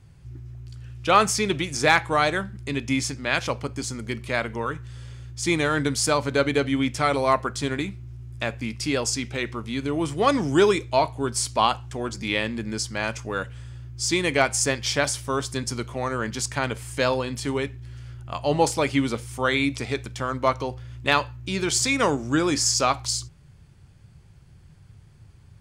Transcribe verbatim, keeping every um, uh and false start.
John Cena beat Zack Ryder in a decent match. I'll put this in the good category. Cena earned himself a W W E title opportunity at the T L C pay-per-view. There was one really awkward spot towards the end in this match where Cena got sent chest first into the corner and just kind of fell into it, uh, almost like he was afraid to hit the turnbuckle. Now, either Cena really sucks